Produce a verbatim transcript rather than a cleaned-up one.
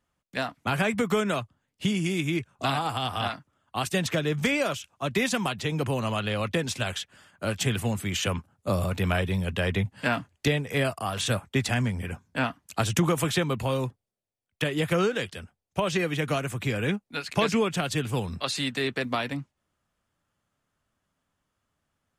Ja. Man kan ikke begynde at hi, hi, hi, og ha, ha, ha. Ja. Altså, den skal leveres, og det, som man tænker på, når man laver den slags uh, telefonfis som uh, demating og dating, ja. Den er altså, det er timingen i det. Ja. Altså, du kan for eksempel prøve, da, jeg kan ødelægge den. Prøv at se, hvis jeg gør det forkert, ikke? Prøv du at tage telefonen. Og sige, det er bedmiting.